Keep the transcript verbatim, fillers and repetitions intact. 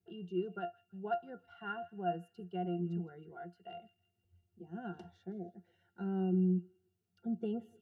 you do, but what your path was to getting to Mhm. where you are today. Yeah, sure. Um, and thanks